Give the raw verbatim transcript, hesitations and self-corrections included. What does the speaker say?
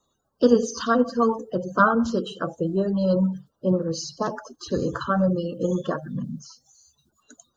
It is titled Advantage of the Union in Respect to Economy in Government.